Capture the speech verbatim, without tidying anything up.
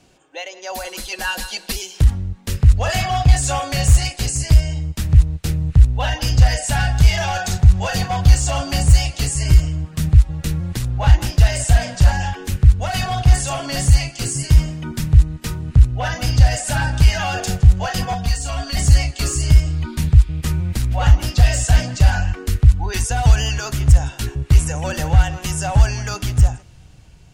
Letting you when you not keep it. Well, you won't get some music, you see. One D J side get out. Well, you won't get some music, you see. One D J side jara. Well, you won't get some music, you see. One D J side get out. Well, you won't get some music, you see. One D J side jara. Who is a whole guitar? It's the holy one, it's a whole guitar.